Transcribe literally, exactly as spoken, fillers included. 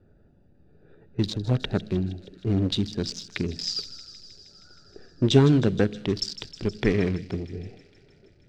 is what happened in Jesus' case. John the Baptist prepared the way.